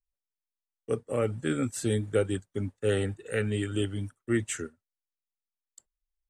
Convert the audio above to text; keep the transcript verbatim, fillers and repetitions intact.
But I didn't think that it contained any living creature.